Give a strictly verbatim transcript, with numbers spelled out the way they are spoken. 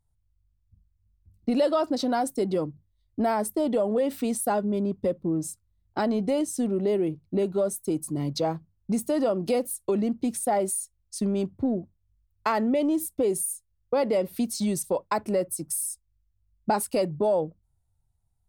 The Lagos National Stadium na stadium wey fit serve many purpose and e dey Surulere, Lagos State, Naija. The stadium get Olympic-size swimming pool and many space wey dem fit use for athletics, basketball,